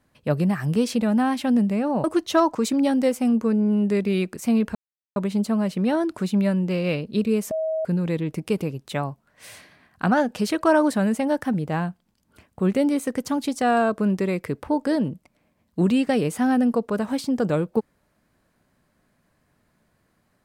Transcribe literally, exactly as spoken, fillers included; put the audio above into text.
여기는 안 계시려나 하셨는데요. 어, 그쵸. 구십 년대생 분들이 생일 팝을 신청하시면 구십 년대 일 위에서 그 노래를 듣게 되겠죠. 아마 계실 거라고 저는 생각합니다. 골든디스크 청취자분들의 그 폭은 우리가 예상하는 것보다 훨씬 더 넓고